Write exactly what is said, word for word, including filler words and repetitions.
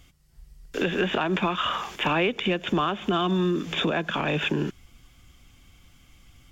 Es ist einfach Zeit, jetzt Maßnahmen zu ergreifen.